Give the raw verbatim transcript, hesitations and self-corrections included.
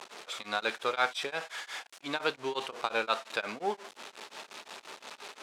właśnie na lektoracie i nawet było to parę lat temu.